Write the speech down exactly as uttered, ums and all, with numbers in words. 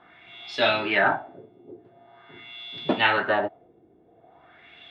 So, yeah. Now that that